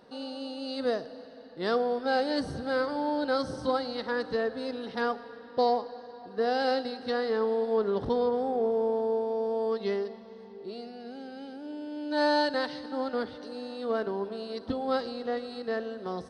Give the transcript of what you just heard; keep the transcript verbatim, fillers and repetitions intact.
يوم يسمعون الصيحة بالحق ذلك يوم الخروج إنا نحن نحيي ونميت وإلينا المصير